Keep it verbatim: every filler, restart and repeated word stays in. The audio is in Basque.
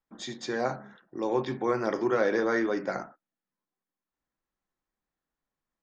Suntsitzea logotipoen ardura ere bai baita.